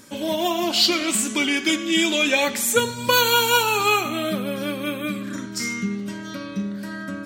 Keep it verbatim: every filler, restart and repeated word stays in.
Ваше зблідніло, як смерть,